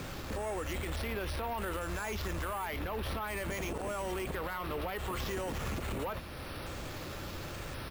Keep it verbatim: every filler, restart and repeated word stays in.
forward. You can see the cylinders are nice and dry. No sign of any oil leak around the wiper seal. What?